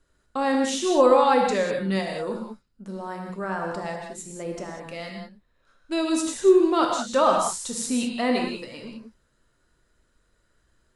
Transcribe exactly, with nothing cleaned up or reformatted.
I'm sure I don't know, the lion growled out as he lay down again. There was too much dust to see anything.